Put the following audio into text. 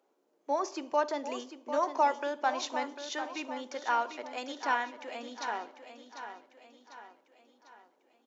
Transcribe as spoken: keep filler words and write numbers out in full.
Most importantly, Most importantly no corporal punishment no corporal should punishment be meted out at any time to any child.